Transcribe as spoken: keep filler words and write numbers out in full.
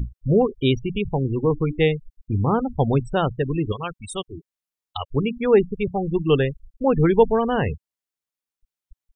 মোৰ এ চি টি সংযোগৰ সৈতে ইমান সমস্যা আছে বুলি জনাৰ পিছতো আপুনি কিয় এ চি টি সংযোগ ল'লে মই ধৰিব পৰা নাই।